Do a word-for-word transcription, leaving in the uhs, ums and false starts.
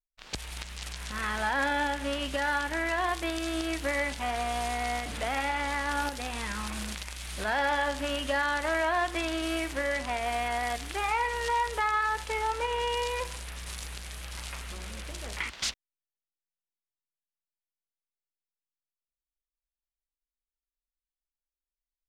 My lovey got her a beaver head, bow down. Love, he got her a beaver head, bend and bow to me.